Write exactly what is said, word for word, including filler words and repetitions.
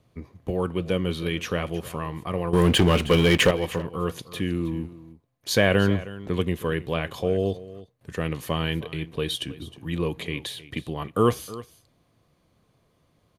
board with them as they travel from, I don't want to ruin too much, but they travel from Earth to Saturn. They're looking for a black hole. They're trying to find a place to relocate people on Earth.